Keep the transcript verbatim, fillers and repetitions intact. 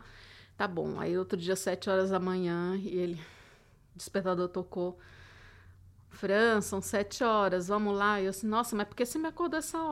Tá bom. Aí outro dia, sete horas da manhã, e ele... O despertador tocou. Fran, são sete horas, vamos lá. E eu assim, nossa, mas por que você me acordou essa hora?